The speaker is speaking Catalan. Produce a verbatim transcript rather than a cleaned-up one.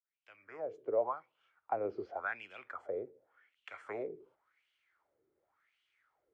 També es troba al succedani del cafè, cafè